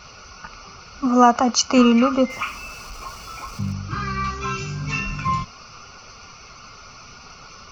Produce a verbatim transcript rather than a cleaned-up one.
Влад а четыре любит.